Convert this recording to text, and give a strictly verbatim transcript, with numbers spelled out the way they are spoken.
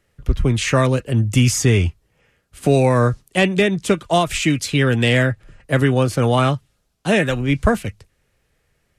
between Charlotte and D C for, and then took offshoots here and there every once in a while. I think that would be perfect.